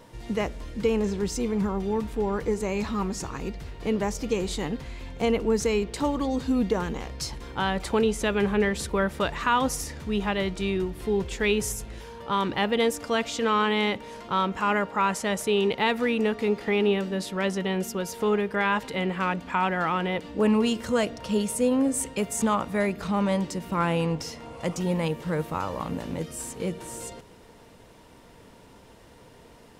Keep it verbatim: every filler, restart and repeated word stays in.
that Dana's receiving her award for is a homicide investigation, and it was a total whodunit. A twenty-seven hundred square foot house. We had to do full trace um, evidence collection on it, um, powder processing. Every nook and cranny of this residence was photographed and had powder on it. When we collect casings, it's not very common to find a D N A profile on them. It's, it's